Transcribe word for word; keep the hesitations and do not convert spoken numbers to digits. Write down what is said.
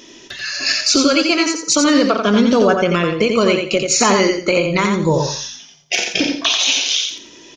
Sus orígenes son el departamento guatemalteco de Quetzaltenango.